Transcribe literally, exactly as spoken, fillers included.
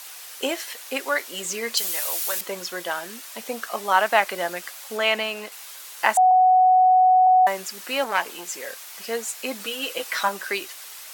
If it were easier to know when things were done, I think a lot of academic planning lines would be a lot easier because it'd be a concrete